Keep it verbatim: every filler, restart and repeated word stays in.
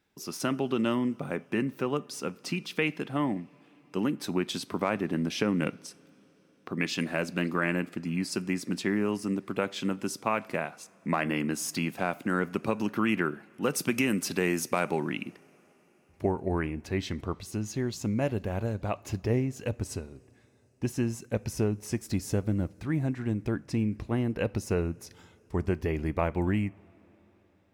was assembled and owned by Ben Phillips of Teach Faith at Home, the link to which is provided in the show notes. Permission has been granted for the use of these materials in the production of this podcast. My name is Steve Hafner of The Public Reader. Let's begin today's Bible read. For orientation purposes, here's some metadata about today's episode. This is episode sixty-seven of three hundred thirteen planned episodes for the Daily Bible Read.